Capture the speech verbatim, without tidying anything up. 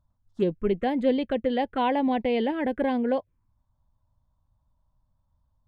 எப்படித்தான் ஜல்லிக்கட்டுல காளை மாட்டையெல்லாம் அடக்குறாங்களோ?